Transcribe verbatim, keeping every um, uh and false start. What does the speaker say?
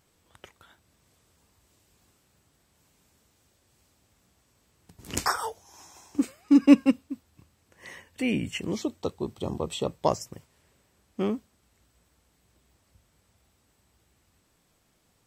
Outro cara. Ау! Ричи, ну что ты такой прям вообще опасный? М?